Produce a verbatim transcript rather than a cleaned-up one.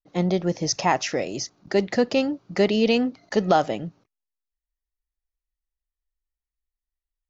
ended with his catchphrase, "Good cooking, good eating, good loving".